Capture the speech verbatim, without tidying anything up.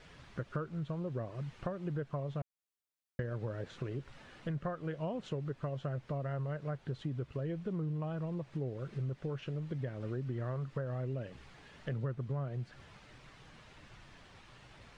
the curtains on the rod, partly because I there where I sleep, and partly also because I thought I might like to see the play of the moonlight on the floor in the portion of the gallery beyond where I lay, and where the blinds